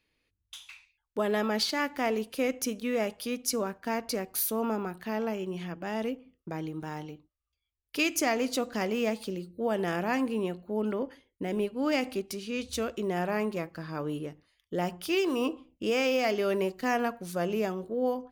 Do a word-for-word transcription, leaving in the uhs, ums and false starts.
Bwana Mashaka aliketi juu ya kiti wakati akisoma makala yenye habari mbalimbali. Kiti alichokalia kilikuwa na rangi nyekundu na miguu ya kiti hicho ina rangi ya kahawia. Lakini yeye alionekana kuvalia nguo